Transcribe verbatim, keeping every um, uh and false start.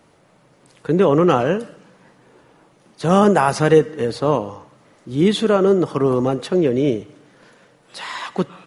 그런데 어느 날 저 나사렛에서 예수라는 허름한 청년이 자꾸